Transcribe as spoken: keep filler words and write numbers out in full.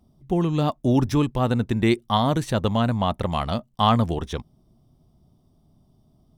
ഇപ്പോളുള്ള ഊർജ്ജോൽപാദനത്തിന്റെ ആറ് ശതമാനം മാത്രമാണ് ആണവോർജ്ജം